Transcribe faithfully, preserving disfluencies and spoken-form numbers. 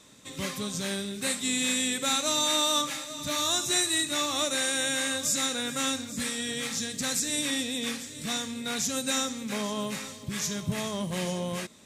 با تو زندگی برام تازه دیداره، سر من پیش کسی خم نشدم ما پیش پاها.